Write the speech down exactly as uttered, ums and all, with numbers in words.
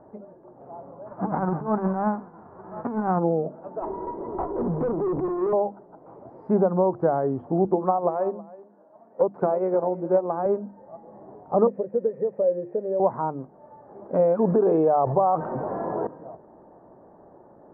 waxaanu doonaynaa inaanu dardargeliyo sidan moogtahay iskugu duubnaan lahayn codka ayagana u mideen lahayn anuu fursaddan ka faa'iidaysanaya waxaan u dirayaa baaq